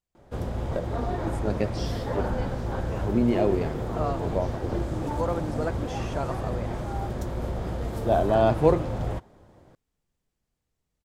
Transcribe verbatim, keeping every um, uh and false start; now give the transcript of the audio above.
بس ما كانتش تهويني قوي يعني اه الموضوع. الكوره بالنسبه لك مش شغف قوي يعني؟ لا لا فرج